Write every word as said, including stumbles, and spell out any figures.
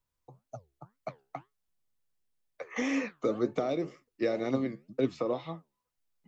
طب انت عارف، يعني انا بالنسبه لي بصراحه